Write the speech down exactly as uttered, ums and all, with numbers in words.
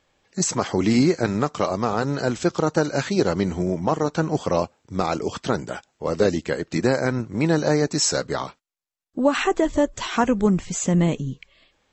اسمحوا لي أن نقرأ معا الفقرة الأخيرة منه مرة أخرى مع الأخت رندا، وذلك ابتداء من الآية السابعة. وحدثت حرب في السماء،